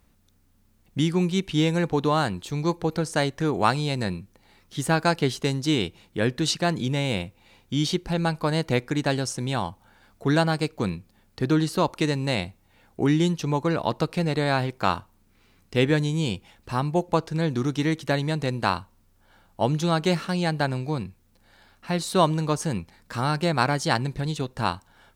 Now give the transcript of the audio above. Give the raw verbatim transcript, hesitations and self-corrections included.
미군기 비행을 보도한 중국 포털 사이트 왕이에는 기사가 게시된 지 열두 시간 이내에 이십팔만 건의 댓글이 달렸으며 곤란하겠군, 되돌릴 수 없게 됐네, 올린 주먹을 어떻게 내려야 할까, 대변인이 반복 버튼을 누르기를 기다리면 된다, 엄중하게 항의한다는군, 할 수 없는 것은 강하게 말하지 않는 편이 좋다,